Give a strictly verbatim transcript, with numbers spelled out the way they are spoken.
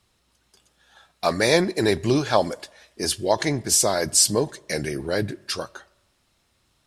A man in a blue helmet is walking beside smoke and a red truck.